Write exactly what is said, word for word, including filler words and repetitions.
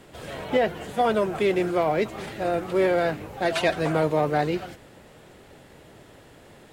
Yeah, fine on being in Ryde. Uh, we're uh, actually at the Mobile Rally.